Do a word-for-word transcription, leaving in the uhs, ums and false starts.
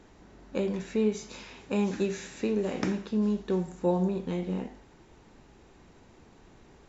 and feels and if feel like making me to vomit like that